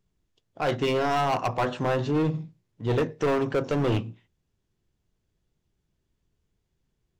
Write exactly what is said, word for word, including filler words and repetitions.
Aí tem a, a parte mais de, de eletrônica também.